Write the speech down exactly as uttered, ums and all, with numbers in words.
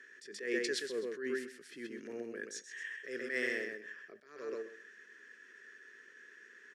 today, just for a brief, a few moments, amen, about a